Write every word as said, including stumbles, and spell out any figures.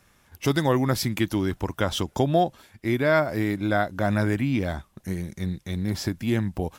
Yo tengo algunas inquietudes por caso. ¿Cómo era eh, la ganadería eh, en, en ese tiempo?